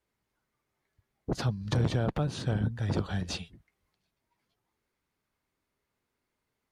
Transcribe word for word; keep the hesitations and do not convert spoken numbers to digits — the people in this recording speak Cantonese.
沉醉著不想繼續向前